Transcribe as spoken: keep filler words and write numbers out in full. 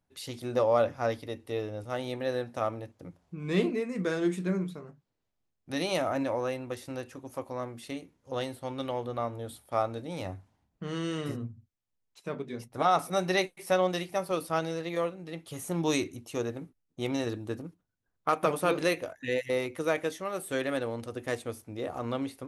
bir şekilde o hare- hareket ettirdiniz. Hani yemin ederim tahmin ettim. Ne ne ne ben öyle bir şey demedim sana. Dedin ya hani olayın başında çok ufak olan bir şey olayın sonunda ne olduğunu anlıyorsun falan dedin ya. Hmm. Kitabı diyorsun. İşte ben aslında direkt sen onu dedikten sonra sahneleri gördüm. Dedim kesin bu itiyor dedim. Yemin ederim dedim. Hatta bu sefer Kitabı bilerek e, kız arkadaşıma da söylemedim onun tadı kaçmasın diye. Anlamıştım.